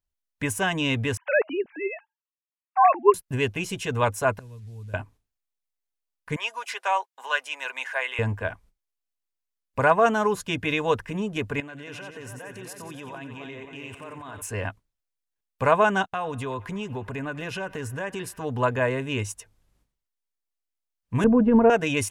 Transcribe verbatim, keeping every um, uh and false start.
Писание без традиции. Август две тысячи двадцатого года. Книгу читал Владимир Михайленко. Права на русский перевод книги принадлежат издательству «Евангелие и Реформация». Права на аудиокнигу принадлежат издательству «Благая весть». Мы будем рады, если